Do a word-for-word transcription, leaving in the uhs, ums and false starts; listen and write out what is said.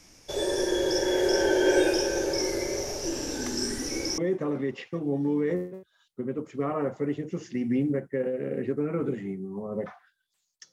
Ale většinou omluvit, kdyby to připadá na nefér, když něco slíbím, tak že to nedodržím. No. A tak